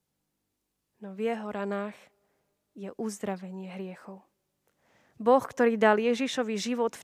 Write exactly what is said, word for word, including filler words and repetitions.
No v jeho ranách je uzdravenie hriechov. Boh, ktorý dal Ježišovi život v